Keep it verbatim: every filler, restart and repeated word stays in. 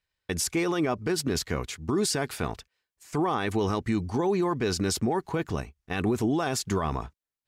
At Scaling Up Business Coach Bruce Eckfeldt, Thrive will help you grow your business more quickly and with less drama.